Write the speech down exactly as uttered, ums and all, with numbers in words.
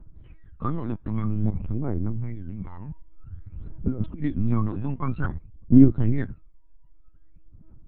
có hiệu lực từ ngày mùng một tháng bảy năm hai nghìn không trăm lẻ tám. Luật quy định nhiều nội dung quan trọng như khái niệm,